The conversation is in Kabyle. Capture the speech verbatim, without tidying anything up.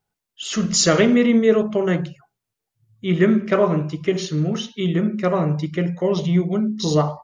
Sudseɣ imir imir uṭṭun-agi, ilem kraḍ n tikkal semmus, ilem kraḍ n tikkal kuẓ yiwen tẓa.